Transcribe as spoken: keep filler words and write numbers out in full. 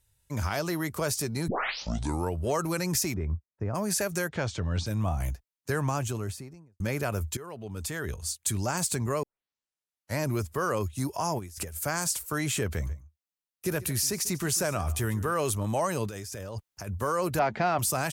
Highly requested new with their award-winning seating, they always have their customers in mind. Their modular seating is made out of durable materials to last and grow. And with Burrow, you always get fast, free shipping. Get up to sixty percent off during Burrow's Memorial Day sale at burrow.com slash